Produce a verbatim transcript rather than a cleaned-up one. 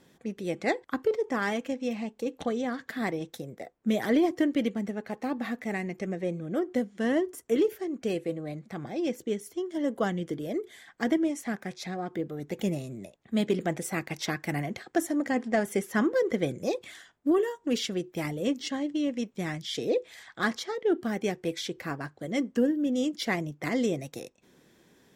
විදියට අපිට දායක විය හැකි කොයි ආකාරයකින්ද? මේ අලි ඇතුන් පිළිබඳව කතා බහ කරන්නටම වෙන්වුණු The World's Elephant Day වෙනුවෙන් තමයි S B S සිංහල ගුවන්විදුලියෙන් අද මේ සාකච්ඡාව අපේ ඔබ වෙත ගෙන එන්නේ. මේ පිළිබඳ සාකච්ඡා කරන්නට අප සමග අද දවසේ සම්බන්ධ වෙන්නේ මුලක් විශ්වවිද්‍යාලයේ ජෛවීය විද්‍යාංශයේ ආචාර්ය උපාධි අපේක්ෂිකාවක් වන දුල්මිනී ජයනිතා ලියනගේ.